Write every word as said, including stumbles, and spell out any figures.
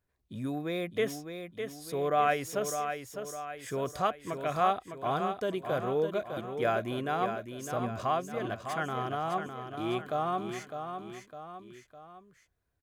uveitis, psoriasis, शोथात्मकः आन्तरिकरोग इत्यादीनां सम्भाव्यलक्षणानाम् एकां